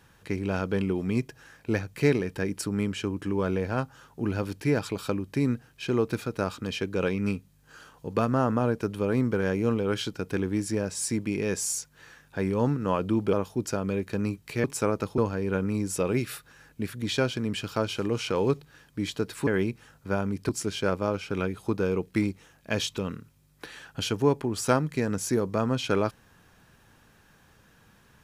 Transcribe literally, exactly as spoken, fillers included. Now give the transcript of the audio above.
הקהילה הבינלאומית להקל את העיצומים שהוטלו עליה ולהבטיח לחלוטין שלא תפתח נשק גרעיני. אובמה אמר את הדברים בריאיון לרשת הטלוויזיה סי בי אס. היום נועדו בחוץ האמריקני קרט שרת החוץ האיראני זריף לפגישה שנמשכה שלוש שעות בהשתתפות קרי והעמיתות לשעבר של האיחוד האירופי אשטון. השבוע פורסם כי הנשיא אובמה שלח